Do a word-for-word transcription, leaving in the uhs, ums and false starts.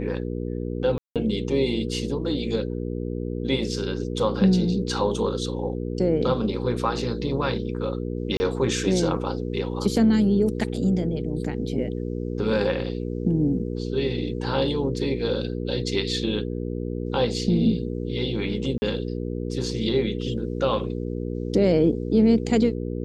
源，那么你对其中的一个粒子状态进行操作的时候，嗯、对，那么你会发现另外一个也会随之而发生变化，就相当于有感应的那种感觉。对，嗯，所以他用这个来解释爱情也有一定的，嗯、就是也有一定的道理。对，因为他就